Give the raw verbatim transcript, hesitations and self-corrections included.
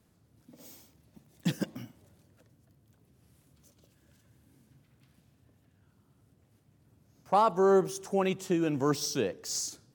Proverbs twenty-two and verse six.